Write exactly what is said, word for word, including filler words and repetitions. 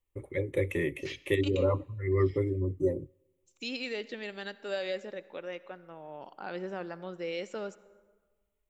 Cuenta que, que, que llora por el golpe que uno tiene. Sí, de hecho mi hermana todavía se recuerda de cuando a veces hablamos de eso.